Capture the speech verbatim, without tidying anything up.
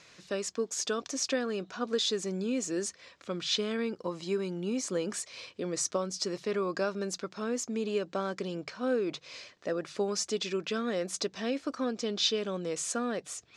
Facebook stopped Australian publishers and users from sharing or viewing news links in response to the federal government's proposed media bargaining code that would force digital giants to pay for content shared on their sites.